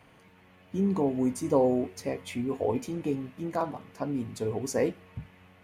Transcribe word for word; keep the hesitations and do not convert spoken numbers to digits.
邊個會知道赤柱海天徑邊間雲吞麵最好食